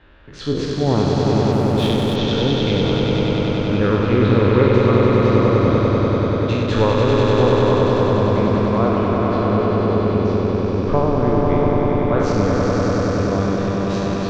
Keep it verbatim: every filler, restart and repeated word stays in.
Exquisite form, and their occasional great amounts due to our own form being provided with probably would be less than